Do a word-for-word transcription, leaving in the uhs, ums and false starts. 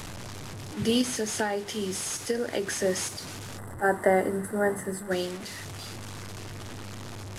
These societies still exist, but their influence has waned.